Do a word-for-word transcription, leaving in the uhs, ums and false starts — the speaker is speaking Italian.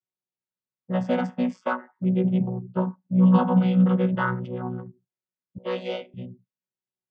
La sera stessa vide il debutto di un nuovo membro del Dungeon, Gaiety.